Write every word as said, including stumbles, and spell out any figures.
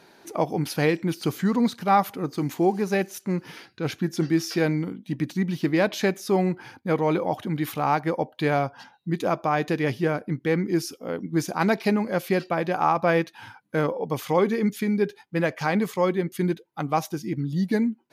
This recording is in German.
Auch ums Verhältnis zur Führungskraft oder zum Vorgesetzten. Da spielt so ein bisschen die betriebliche Wertschätzung eine Rolle, auch um die Frage, ob der Mitarbeiter, der hier im B E M ist, eine gewisse Anerkennung erfährt bei der Arbeit, ob er Freude empfindet. Wenn er keine Freude empfindet, an was das eben liegen